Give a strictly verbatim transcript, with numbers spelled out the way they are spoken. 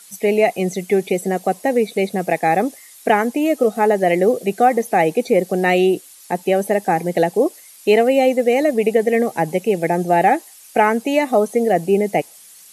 Australia institute చేసిన కొత్త విశ్లేషణ ప్రకారం ప్రాంతీయ గృహాల ధరలు రికార్డు స్థాయికి చేరుకున్నాయి. అత్యవసర కార్మికులకు ఇరవై ఐదు వేల విడిగదులను అద్దెకి ఇవ్వడం ద్వారా ప్రాంతీయ హౌసింగ్ రద్దీని తగ్గి